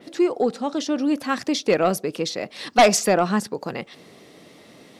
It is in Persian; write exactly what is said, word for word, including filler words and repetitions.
توی اتاقش رو روی تختش دراز بکشه و استراحت بکنه.